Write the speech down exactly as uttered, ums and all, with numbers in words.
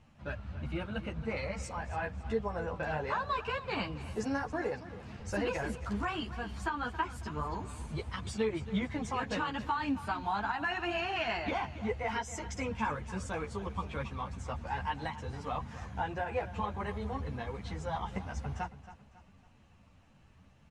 But if you have a look at this, I, I did one a little bit earlier. Oh my goodness! Isn't that brilliant? So, so here this you go. is great for summer festivals. Yeah, absolutely. You can type You're trying in. to find someone. I'm over here. Yeah, it has sixteen characters, so it's all the punctuation marks and stuff, and, and letters as well. And uh, yeah, plug whatever you want in there, which is, uh, I think that's fantastic.